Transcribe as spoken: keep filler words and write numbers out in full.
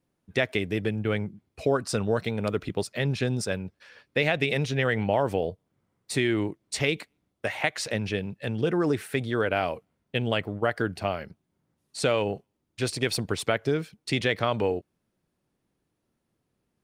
decade. They've been doing ports and working on other people's engines, and they had the engineering marvel to take the Hex engine and literally figure it out in like record time. So just to give some perspective, T J Combo